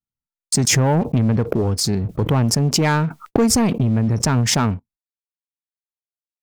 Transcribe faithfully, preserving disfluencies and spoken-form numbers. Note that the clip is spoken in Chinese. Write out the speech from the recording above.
只求你们的果子不断增加，归在你们的账上。